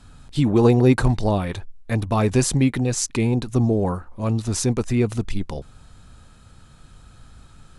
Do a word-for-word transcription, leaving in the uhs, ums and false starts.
He willingly complied, and by this meekness gained the more on the sympathy of the people.